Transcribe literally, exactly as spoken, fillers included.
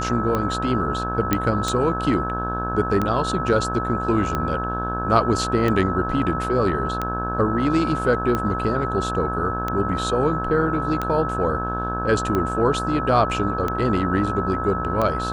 suction-going steamers have become so acute that they now suggest the conclusion that, notwithstanding repeated failures, a really effective mechanical stoker will be so imperatively called for as to enforce the adoption of any reasonably good device.